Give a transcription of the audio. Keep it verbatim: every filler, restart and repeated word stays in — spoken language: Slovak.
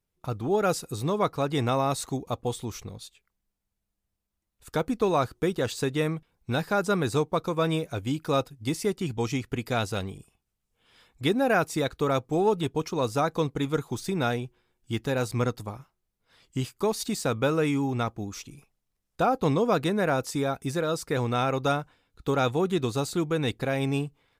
a dôraz znova kladie na lásku a poslušnosť. V kapitolách päť až sedem nachádzame zopakovanie a výklad desiatich Božích prikázaní. Generácia, ktorá pôvodne počula zákon pri vrchu Sinaj, je teraz mŕtva. Ich kosti sa belejú na púšti. Táto nová generácia izraelského národa, ktorá vôjde do zasľúbenej krajiny,